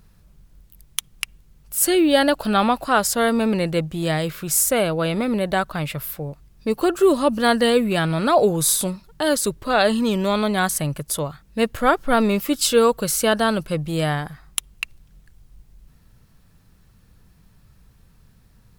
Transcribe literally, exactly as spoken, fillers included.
Sewia ne konama kwa asɔre memene da bia efrisɛ wɔyɛ memene da kwanhwɛfo. Mekoduru hɔ benada awia no na ɔwusu, ɛsupo a ahini no no nya asenketo a. Me prapra me mfikyire okwasiada no pa bia.